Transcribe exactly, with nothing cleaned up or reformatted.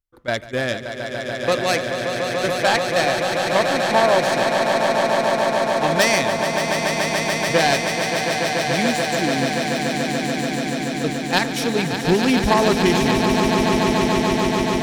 back then. But like the fact that Tucker Carlson, a man that used to actually bully politicians